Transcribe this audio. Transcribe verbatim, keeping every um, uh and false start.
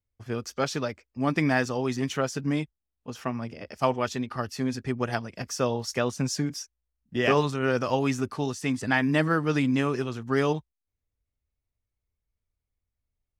field, especially like one thing that has always interested me was from like, if I would watch any cartoons and people would have like exoskeleton suits. Yeah. Those are the, always the coolest things. And I never really knew it was real